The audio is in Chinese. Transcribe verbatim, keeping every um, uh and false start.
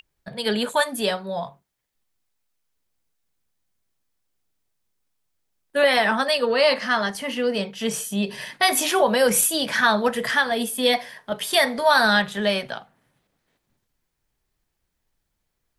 那个离婚节目。对，然后那个我也看了，确实有点窒息，但其实我没有细看，我只看了一些呃片段啊之类的。